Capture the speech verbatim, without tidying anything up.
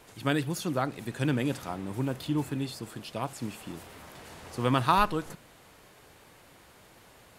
Ich meine, ich muss schon sagen, wir können eine Menge tragen. Ne? hundert Kilo finde ich so für den Start ziemlich viel. So, wenn man H drückt,